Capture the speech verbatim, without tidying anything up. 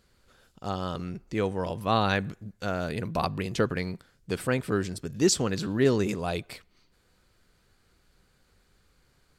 um, the overall vibe, uh, you know, Bob reinterpreting the Frank versions, but this one is really like,